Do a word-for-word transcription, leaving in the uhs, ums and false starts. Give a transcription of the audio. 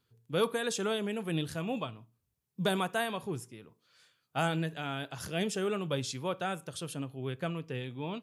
והיו כאלה שלא האמינו ונלחמו בנו, ב-מאתיים אחוז כאילו. האחראים שהיו לנו בישיבות אז, תחשוב שאנחנו הקמנו את הארגון,